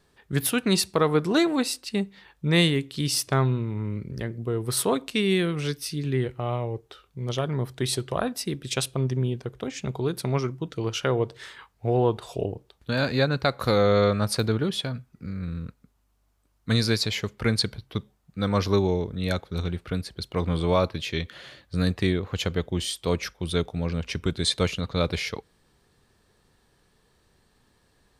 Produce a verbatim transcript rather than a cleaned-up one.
Відсутність справедливості, не якісь там якби високі вже цілі, а от, на жаль, ми в тій ситуації під час пандемії так точно, коли це може бути лише от голод-холод. Ну, я, я не так е, на це дивлюся. Мені здається, що в принципі тут неможливо ніяк взагалі в принципі спрогнозувати чи знайти хоча б якусь точку, за яку можна вчепитися і точно сказати, що